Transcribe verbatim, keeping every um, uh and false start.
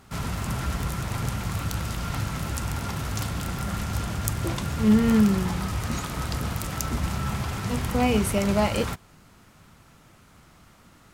إمم. طب كويس يعني بقى إيه